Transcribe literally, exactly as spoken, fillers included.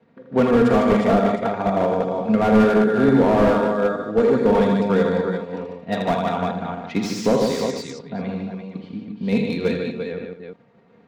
when we're talking about how no matter who you are, or what you're going through, and whatnot, whatnot, Jesus loves you. I mean, He made you.